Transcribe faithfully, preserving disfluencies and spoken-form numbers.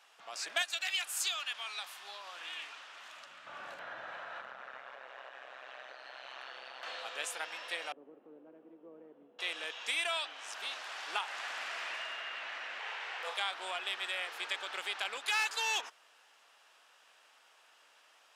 Passo in mezzo, deviazione, palla fuori. A destra Mintela, il tiro, sfilato. Lukaku al limite, finta e controffinta, Lukaku!